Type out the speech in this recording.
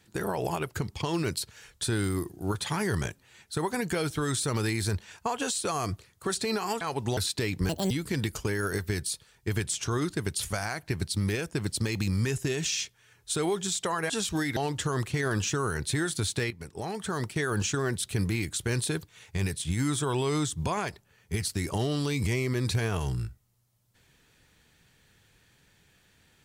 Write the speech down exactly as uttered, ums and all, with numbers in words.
There are a lot of components to retirement. So we're going to go through some of these, and I'll just, um, Christina, I'll out with a statement, and you can declare if it's if it's truth, if it's fact, if it's myth, if it's maybe mythish. So we'll just start out, just read long-term care insurance. Here's the statement. Long-term care insurance can be expensive, and it's use or lose, but it's the only game in town.